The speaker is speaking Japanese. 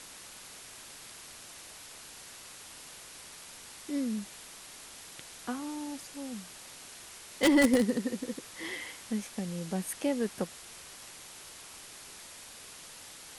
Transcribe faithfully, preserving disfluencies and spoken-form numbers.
うん。ああ、そう。確かにバスケ部と